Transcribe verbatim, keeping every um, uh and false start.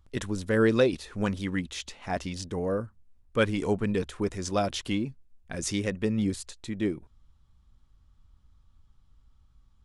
It was very late when he reached Hattie's door, but he opened it with his latchkey, as he had been used to do.